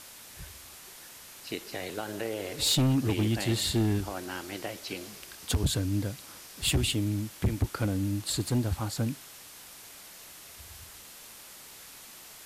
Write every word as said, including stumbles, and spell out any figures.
心如果一直是走神的，修行并不可能是真的发生。